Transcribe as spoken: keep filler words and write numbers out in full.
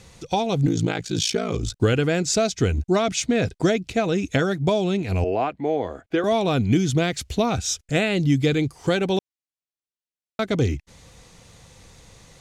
all of Newsmax's shows, Greta Van Susteren, Rob Schmidt, Greg Kelly, Eric Bowling, and a lot more. They're all on Newsmax Plus, and you get incredible Huckabee.